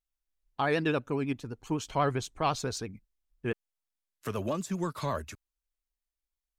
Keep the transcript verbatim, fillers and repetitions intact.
I ended up going into the post-harvest processing. For the ones who work hard to